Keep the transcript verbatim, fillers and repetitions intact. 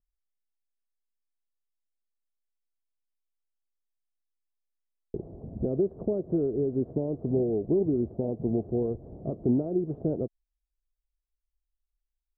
Now this collector is responsible, will be responsible for up to ninety percent of